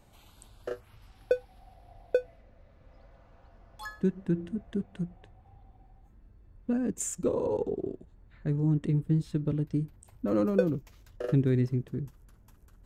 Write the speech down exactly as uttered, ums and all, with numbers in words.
Let's go. I want invincibility. No, no, no, no, no. Can't do anything to you.